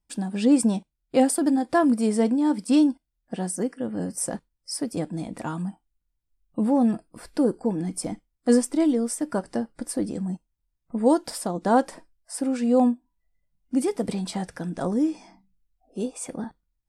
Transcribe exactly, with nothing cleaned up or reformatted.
в жизни, и особенно там, где изо дня в день разыгрываются судебные драмы. Вон в той комнате застрелился как-то подсудимый. Вот солдат с ружьем. Где-то бренчат кандалы. Весело.